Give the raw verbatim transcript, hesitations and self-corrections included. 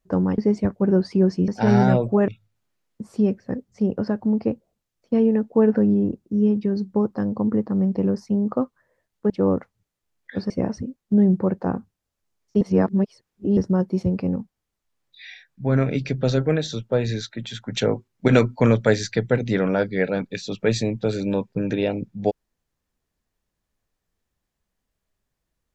toma ese acuerdo sí o sí, si hay un Ah, ok. acuerdo, sí, exacto, sí, o sea, como que si hay un acuerdo y, y ellos votan completamente los cinco, pues yo, o sea, se hace, no importa si sea muy, y es más, dicen que no. Bueno, ¿y qué pasa con estos países que yo he escuchado? Bueno, con los países que perdieron la guerra, estos países entonces no tendrían voz.